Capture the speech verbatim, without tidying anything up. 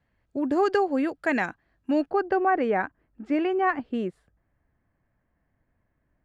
ᱩᱰᱷᱟᱹᱣ ᱫᱚ ᱦᱩᱭᱩᱜ ᱠᱟᱱᱟ ᱢᱳᱠᱫᱚᱢᱟ ᱨᱮᱭᱟᱜ ᱡᱮᱞᱮᱧᱟᱜ ᱦᱤᱸᱥ ᱾